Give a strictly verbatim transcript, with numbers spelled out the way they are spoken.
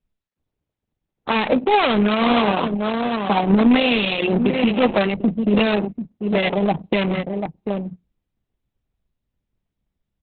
Ah, eso no, no, o sea, no me identifico con ese estilo de relaciones, relaciones.